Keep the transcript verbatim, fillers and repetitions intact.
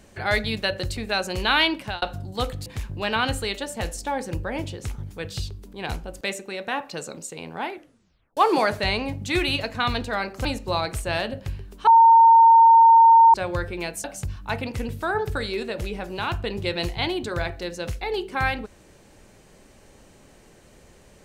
Argued that the two thousand nine cup looked, when honestly it just had stars and branches on it, which, you know, that's basically a baptism scene, right? One more thing, Judy, a commenter on Clay's blog, said, working at Sux, I can confirm for you that we have not been given any directives of any kind.